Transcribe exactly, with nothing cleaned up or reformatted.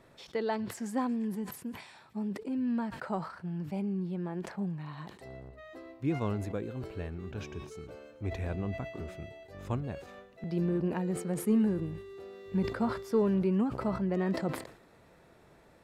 lang zusammensitzen und immer kochen, wenn jemand Hunger hat. Wir wollen Sie bei Ihren Plänen unterstützen. Mit Herden und Backöfen von Neff. Die mögen alles, was Sie mögen. Mit Kochzonen, die nur kochen, wenn ein Topf